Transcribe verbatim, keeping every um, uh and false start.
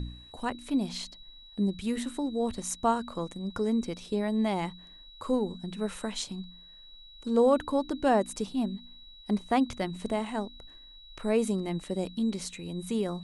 quite finished, and the beautiful water sparkled and glinted here and there, cool and refreshing. The Lord called the birds to him, and thanked them for their help, praising them for their industry and zeal.